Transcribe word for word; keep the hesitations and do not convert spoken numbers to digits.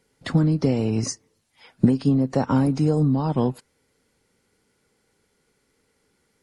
twenty days, making it the ideal model